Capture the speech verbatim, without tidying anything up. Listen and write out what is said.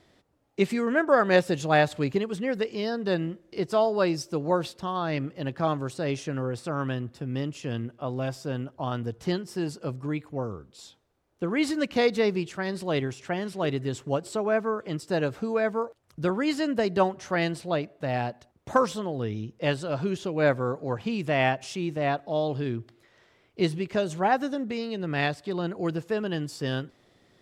If you remember our message last week, and it was near the end, and it's always the worst time in a conversation or a sermon to mention a lesson on the tenses of Greek words. The reason the K J V translators translated this whatsoever instead of whoever, the reason they don't translate that personally as a whosoever or he that, she that, all who, is because rather than being in the masculine or the feminine sense,